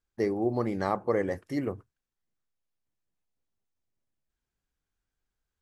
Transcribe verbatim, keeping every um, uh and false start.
de humo ni nada por el estilo.